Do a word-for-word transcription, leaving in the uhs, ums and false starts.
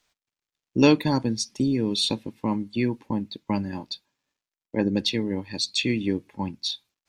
Low-carbon steels suffer from yield point runout, where the material has two yield points.